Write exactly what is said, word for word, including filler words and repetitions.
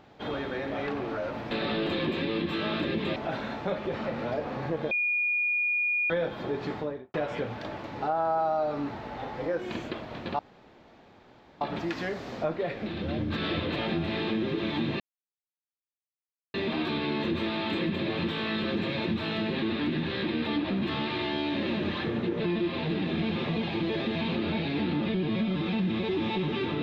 Play Van Halen riff. Okay. Right. Riff that you play to test him. Um, I guess off a t-shirt. Okay.